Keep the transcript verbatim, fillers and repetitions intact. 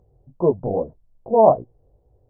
Good boy. Clyde.